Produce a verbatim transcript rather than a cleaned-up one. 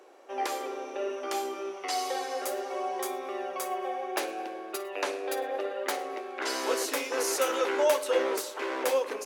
Was he the son of mortals?